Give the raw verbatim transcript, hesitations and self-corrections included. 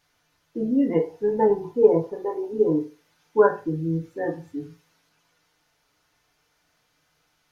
The unit remained here for many years, working these services.